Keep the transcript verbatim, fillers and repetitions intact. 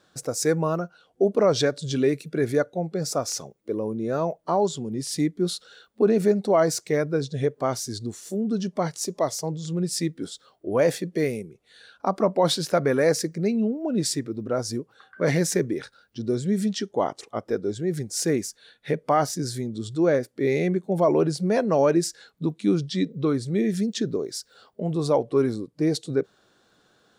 esta semana o projeto de lei que prevê a compensação pela União aos municípios por eventuais quedas de repasses do Fundo de Participação dos Municípios, o F P M. A proposta estabelece que nenhum município do Brasil vai receber, de dois mil e vinte e quatro até dois mil e vinte e seis, repasses vindos do F P M com valores menores do que os de dois mil e vinte e dois. Um dos autores do texto